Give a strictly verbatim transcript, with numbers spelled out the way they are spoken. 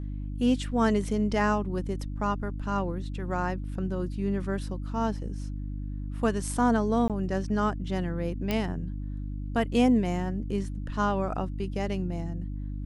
Each one is endowed with its proper powers derived from those universal causes, for the Son alone does not generate man, but in man is the power of begetting man,